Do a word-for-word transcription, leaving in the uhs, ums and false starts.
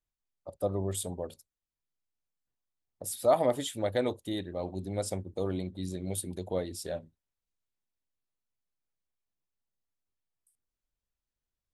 اختار روبرتسون برضه. بس بصراحة ما فيش في مكانه كتير موجودين مثلا في الدوري الإنجليزي الموسم ده كويس يعني.